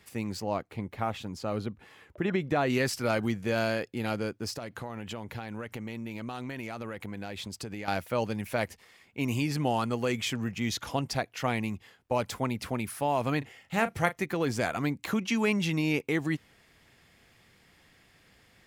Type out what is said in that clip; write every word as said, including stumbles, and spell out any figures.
things like concussion. So it was a pretty big day yesterday with, uh, you know, the, the state coroner, John Cain, recommending, among many other recommendations to the A F L, that in fact, in his mind, the league should reduce contact training by twenty twenty-five. I mean, how practical is that? I mean, could you engineer every